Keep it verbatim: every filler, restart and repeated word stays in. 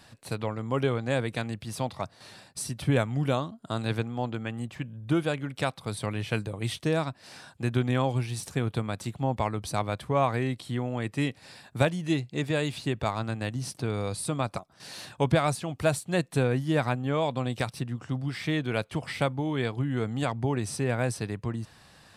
dans le Moléonnais avec un épicentre situé à Moulins, un événement de magnitude deux virgule quatre sur l'échelle de Richter, des données enregistrées automatiquement par l'Observatoire et qui ont été validées et vérifiées par un analyste ce matin. Opération Place Nette hier à Niort, dans les quartiers du Clos Boucher, de la Tour Chabot et rue Mirbeau, les C R S et les policiers